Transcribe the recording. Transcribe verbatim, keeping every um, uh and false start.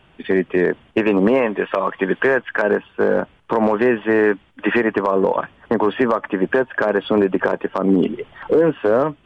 diferite evenimente sau activități care să promoveze diferite valori, inclusiv activități care sunt dedicate familiei. Însă,